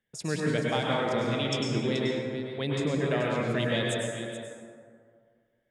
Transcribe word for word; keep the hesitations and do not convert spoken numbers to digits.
Customers can bet five dollars on any team to win, win two hundred dollars on free bets.